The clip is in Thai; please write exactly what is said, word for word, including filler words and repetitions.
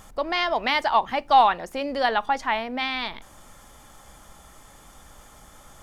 ก็แม่บอกแม่จะออกให้ก่อนเดี๋ยวสิ้นเดือนแล้วค่อยใช้ให้แม่